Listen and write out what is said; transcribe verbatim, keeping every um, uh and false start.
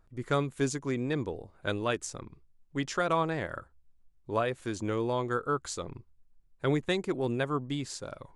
become physically nimble and lightsome. We tread on air. Life is no longer irksome, and we think it will never be so.